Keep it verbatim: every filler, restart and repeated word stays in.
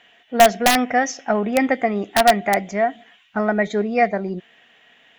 Les blanques haurien de tenir avantatge en la majoria de línies.